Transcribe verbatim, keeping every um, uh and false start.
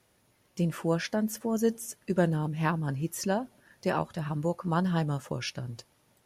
Den Vorstandsvorsitz übernahm Hermann Hitzler, der auch der Hamburg-Mannheimer vorstand.